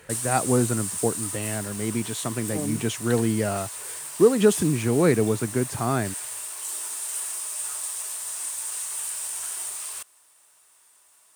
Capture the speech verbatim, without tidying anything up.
like that was an important band, or maybe just something that um, you just really, uh, really just enjoyed. It was a good time.